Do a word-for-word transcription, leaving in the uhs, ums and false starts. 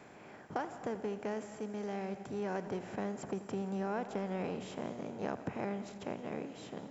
What's the biggest similarity or difference between your generation and your parents' generation?